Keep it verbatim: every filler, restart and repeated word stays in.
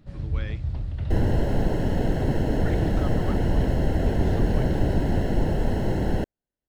of the way.